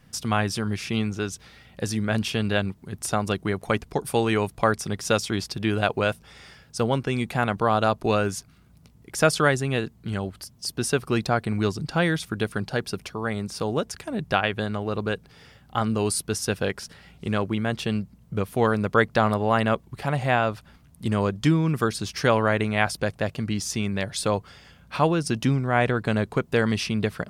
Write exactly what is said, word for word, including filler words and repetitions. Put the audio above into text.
customize your machines as as you mentioned, and it sounds like we have quite the portfolio of parts and accessories to do that with. So one thing you kind of brought up was accessorizing it, you know, specifically talking wheels and tires for different types of terrain. So let's kind of dive in a little bit on those specifics. You know, we mentioned before in the breakdown of the lineup, we kind of have, you know, a dune versus trail riding aspect that can be seen there. So how is a dune rider going to equip their machine differently